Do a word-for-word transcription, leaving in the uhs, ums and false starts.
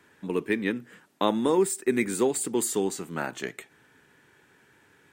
humble opinion, our most inexhaustible source of magic.